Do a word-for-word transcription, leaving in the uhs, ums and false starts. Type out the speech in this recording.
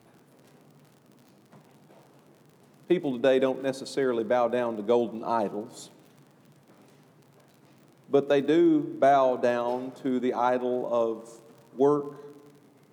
People today don't necessarily bow down to golden idols, but they do bow down to the idol of work,